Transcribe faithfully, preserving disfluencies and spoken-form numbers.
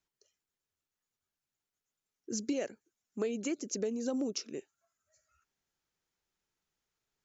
сбер мои дети тебя не замучили